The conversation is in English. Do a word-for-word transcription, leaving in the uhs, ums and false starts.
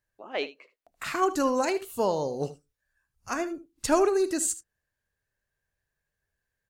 like. How delightful! I'm totally dis-